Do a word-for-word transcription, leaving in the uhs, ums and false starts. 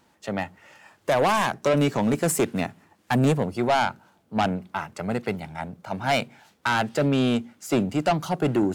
ใช่ไหมแต่ว่ากรณีของลิขสิทธิ์เนี่ยอันนี้ผมคิดว่ามันอาจจะไม่ได้เป็นอย่างนั้นทำให้อาจจะมีสิ่งที่ต้องเข้าไปดู